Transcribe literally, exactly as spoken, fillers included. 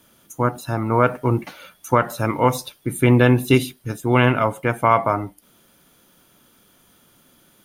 Pforzheim-Nord und Pforzheim-Ost befinden sich Personen auf der Fahrbahn.